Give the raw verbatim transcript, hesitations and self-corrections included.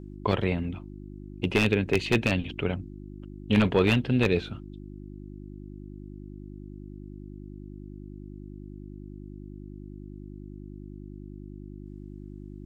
corriendo. Y tiene treinta y siete años, Turán. Yo no podía entender eso.